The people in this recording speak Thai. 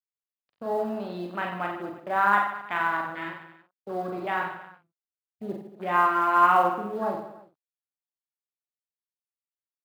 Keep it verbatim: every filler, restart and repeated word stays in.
ช่วงนี้มันวันหยุดราชการนะดูหรือยังหยุดยาวด้วย